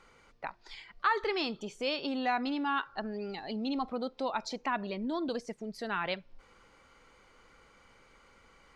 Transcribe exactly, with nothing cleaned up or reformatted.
Altrimenti, se il, minima, um, il minimo prodotto accettabile non dovesse funzionare,